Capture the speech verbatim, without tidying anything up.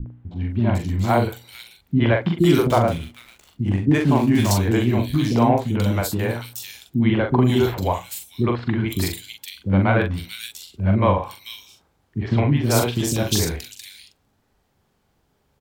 Du bien et du mal, il a quitté le paradis. Il est descendu dans les régions plus denses de la matière, où il a connu le froid, l'obscurité, la maladie, la mort, et son visage s'est altéré.